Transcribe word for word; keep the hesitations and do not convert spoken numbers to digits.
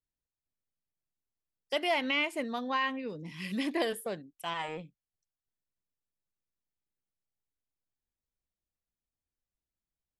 ก็เดือนหน้าฉันว่างๆอยู่นะถ้าเธอสนใจ